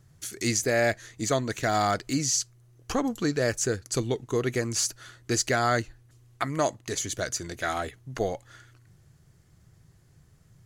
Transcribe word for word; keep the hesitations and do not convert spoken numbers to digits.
He's there, he's on the card, he's probably there to, to look good against this guy. I'm not disrespecting the guy, but